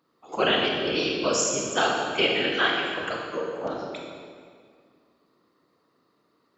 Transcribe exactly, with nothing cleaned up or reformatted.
gukorana indirimbo sinzagutererana ivuga ku rukundo